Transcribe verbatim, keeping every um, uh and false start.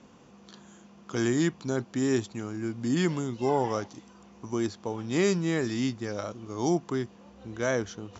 клип на песню любимый город в исполнении лидера группы rammstein